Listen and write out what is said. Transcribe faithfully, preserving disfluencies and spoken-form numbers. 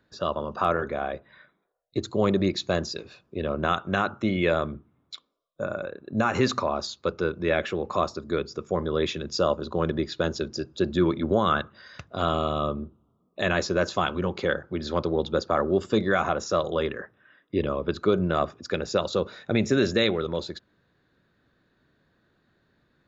myself, I'm a powder guy. It's going to be expensive, you know, not not the um, uh, not his costs, but the the actual cost of goods. The formulation itself is going to be expensive to to do what you want. Um, and I said, that's fine. We don't care. We just want the world's best powder. We'll figure out how to sell it later. You know, if it's good enough, it's going to sell. So, I mean, to this day, we're the most expensive